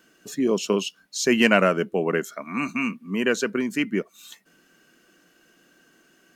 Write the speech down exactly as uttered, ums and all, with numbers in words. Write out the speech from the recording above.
ociosos se llenará de pobreza. Uh-huh. Mira ese principio.